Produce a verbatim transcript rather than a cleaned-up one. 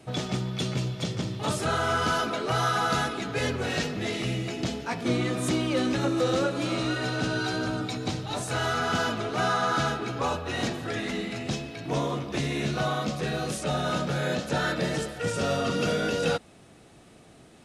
All summer long you've been with me. I can't see enough of you. All summer long we've both been free. Won't be long till summertime is summertime.